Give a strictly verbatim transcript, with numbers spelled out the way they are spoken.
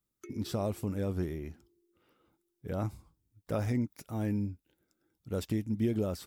Ein Schal von R W E. Ja, da hängt ein, da steht ein Bierglas